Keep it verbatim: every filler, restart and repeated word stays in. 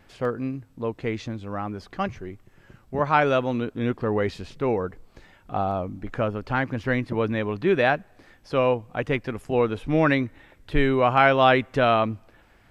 certain locations around this country where high-level nu nuclear waste is stored. Uh, because of time constraints, I wasn't able to do that. So I take to the floor this morning to uh, highlight um,